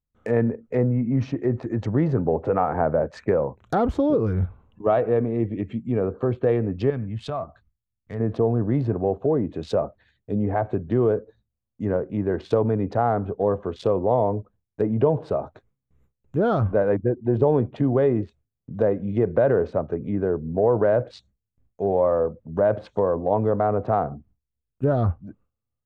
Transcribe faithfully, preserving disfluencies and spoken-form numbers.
And and you, you should it's it's reasonable to not have that skill. Absolutely. Right? I mean, if if you you know the first day in the gym you suck, and it's only reasonable for you to suck, and you have to do it, you know, either so many times or for so long that you don't suck. Yeah. That like th- there's only two ways that you get better at something: either more reps or reps for a longer amount of time. Yeah.